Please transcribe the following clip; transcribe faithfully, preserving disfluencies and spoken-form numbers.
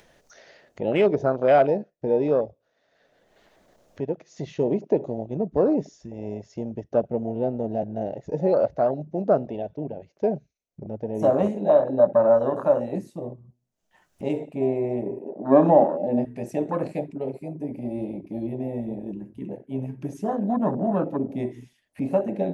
Que no digo que sean reales, pero digo, pero qué sé yo, ¿viste? Como que no podés eh, siempre estar promulgando la nada. Es, es hasta un punto antinatura, ¿viste? No tener hijos. ¿Sabés la, la paradoja de eso? Es que, vamos, en especial, por ejemplo, hay gente que, que viene de la izquierda, y en especial algunos boomers, porque fíjate que